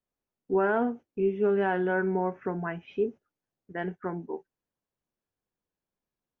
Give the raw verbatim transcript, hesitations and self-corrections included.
Well, usually I learn more from my sheep than from books.